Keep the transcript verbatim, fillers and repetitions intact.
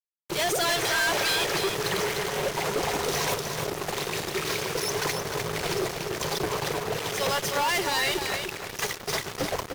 Yes, I'm happy. So let's ride, honey.